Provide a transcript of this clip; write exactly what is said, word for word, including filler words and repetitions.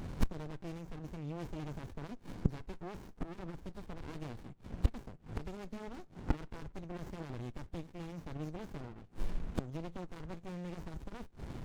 তারা ট্রেনিং সার্ভিসের ইউএসএ লিখে সার্চ করো, যাতে ও পরবর্তীতে তারা আগে আসে। ঠিক আছে, এতে করে কি হবে, আমার কার্পেটগুলো সেল হবে, এই কার্পেট ক্লিনিং সার্ভিসগুলো সেল হবে। তো যদি কেউ কার্পেট ক্লিনিং লিখে সার্চ করো